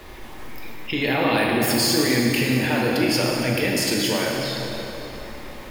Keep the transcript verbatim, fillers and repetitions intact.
He allied with the Syrian king Hadadezer against Israel.